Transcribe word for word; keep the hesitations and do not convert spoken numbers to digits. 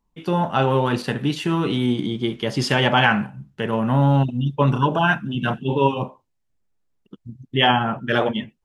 hago el servicio y, y que, que así se vaya pagando, pero no ni con ropa ni tampoco ya de la comida.